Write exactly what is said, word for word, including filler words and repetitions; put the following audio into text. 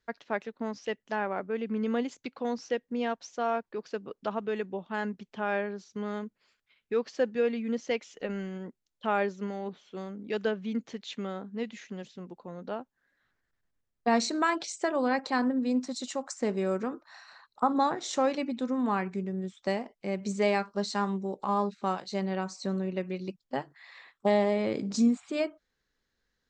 Farklı farklı konseptler var. Böyle minimalist bir konsept mi yapsak yoksa bu- daha böyle bohem bir tarz mı? Yoksa böyle unisex em, tarz mı olsun ya da vintage mı? Ne düşünürsün bu konuda? Yani şimdi ben kişisel olarak kendim vintage'ı çok seviyorum. Ama şöyle bir durum var günümüzde e, bize yaklaşan bu alfa jenerasyonuyla birlikte. E, cinsiyet